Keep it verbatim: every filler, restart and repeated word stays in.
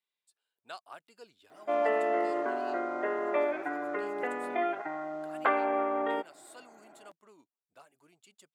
నా ఆర్టికల్ ఎలా ఉందో చెప్తారని కానీ నేను అస్సలు ఊహించినప్పుడు దాని గురించి చెప్పాను.